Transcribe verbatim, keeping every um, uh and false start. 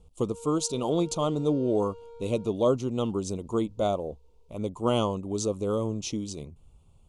For the first and only time in the war, they had the larger numbers in a great battle, and the ground was of their own choosing.